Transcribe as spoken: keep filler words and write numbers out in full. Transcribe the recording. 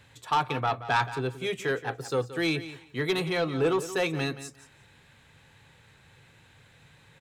talking about Back to the Future, episode three. You're going to hear little segments